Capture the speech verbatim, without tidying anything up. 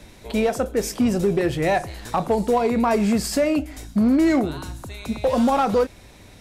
que essa pesquisa do I B G E apontou aí mais de cem mil moradores